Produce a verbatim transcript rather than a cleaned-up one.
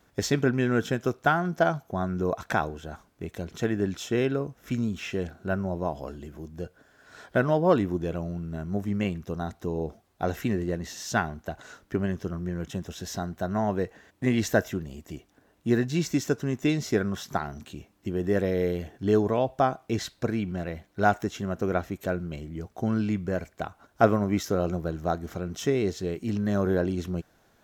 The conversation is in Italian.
È sempre il millenovecentottanta quando, a causa dei cancelli del cielo, finisce la nuova Hollywood. La nuova Hollywood era un movimento nato alla fine degli anni sessanta, più o meno intorno al millenovecentosessantanove, negli Stati Uniti. I registi statunitensi erano stanchi di vedere l'Europa esprimere l'arte cinematografica al meglio, con libertà. Avevano visto la Nouvelle Vague francese, il neorealismo